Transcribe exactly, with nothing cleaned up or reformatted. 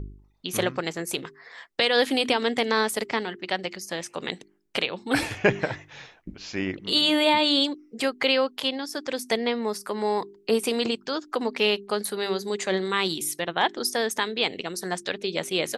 y se lo pones encima. Pero definitivamente nada cercano al picante que ustedes comen, creo. Sí, Y de ahí yo creo que nosotros tenemos como eh, similitud, como que consumimos mucho el maíz, ¿verdad? Ustedes también, digamos en las tortillas y eso.